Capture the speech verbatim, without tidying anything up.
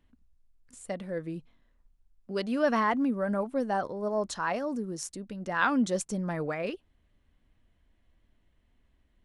said Hervey. "Would you have had me run over that little child who was stooping down just in my way?"